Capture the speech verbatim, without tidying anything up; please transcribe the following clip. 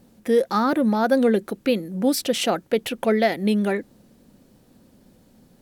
ஆறு மாதங்களுக்குப் பின் booster shot பெற்றுக்கொள்ள நீங்கள்